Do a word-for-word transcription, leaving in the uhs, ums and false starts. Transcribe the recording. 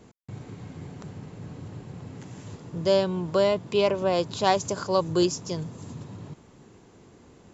дмб первая часть охлобыстин